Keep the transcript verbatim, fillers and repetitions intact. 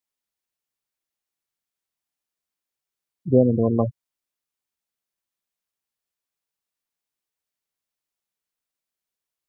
جامد والله.